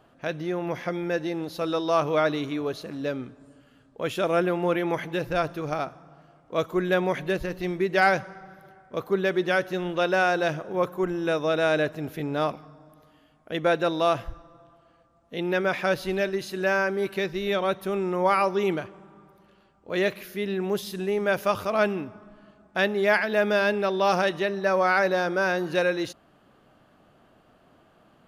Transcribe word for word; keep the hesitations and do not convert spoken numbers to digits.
هدي محمد صلى الله عليه وسلم، وشر الأمور محدثاتها، وكل محدثة بدعة، وكل بدعة ضلالة، وكل ضلالة في النار. عباد الله، إن محاسن الإسلام كثيرة وعظيمة، ويكفي المسلم فخراً أن يعلم أن الله جل وعلا ما أنزل الإسلام